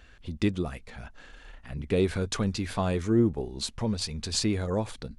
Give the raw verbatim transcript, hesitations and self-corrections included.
He did like her, and gave her twenty-five rubles, promising to see her often.